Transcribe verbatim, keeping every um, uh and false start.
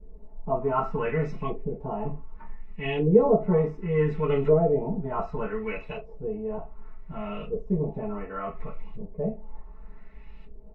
of the oscillator as a function of time. And the yellow trace is what I'm driving the oscillator with. That's the, uh, uh, the signal generator output. Okay.